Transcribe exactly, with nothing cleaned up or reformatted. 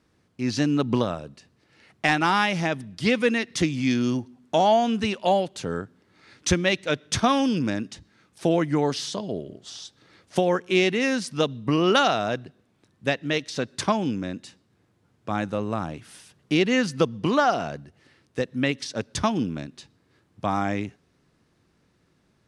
is in the blood, and I have given it to you on the altar to make atonement for your souls. For it is the blood that makes atonement by the life. It is the blood that makes atonement by